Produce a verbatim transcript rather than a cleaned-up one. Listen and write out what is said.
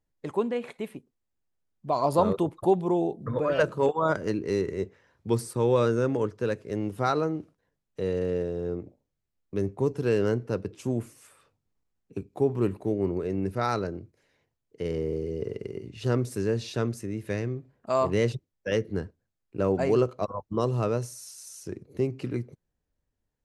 الكون ده يختفي أه، بعظمته بكبره بقول ب... لك هو ال... إيه- إيه- بص، هو زي ما قلت لك ان فعلا آه، من كتر ما انت بتشوف الكبر الكون، وان فعلا آه، شمس زي الشمس دي، فاهم؟ اللي اه. هي الشمس بتاعتنا، لو ايوه. بقولك قربنا لها بس اتنين كيلو